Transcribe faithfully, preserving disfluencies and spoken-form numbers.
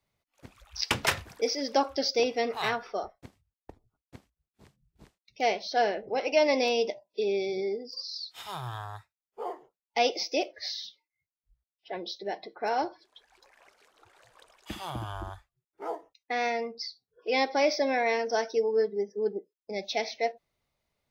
This is Doctor Stephen Alpha. Okay, so what you're gonna need is eight sticks, which I'm just about to craft. And you're gonna place them around like you would with wood in a chest strap.